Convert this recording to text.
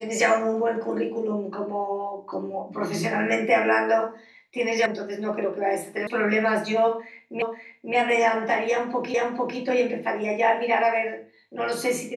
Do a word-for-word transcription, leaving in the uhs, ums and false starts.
tienes ya un buen currículum como, como profesionalmente hablando, tienes ya, entonces no creo que vayas a tener problemas. Yo me, me adelantaría un poquito, un poquito y empezaría ya a mirar a ver, no lo sé si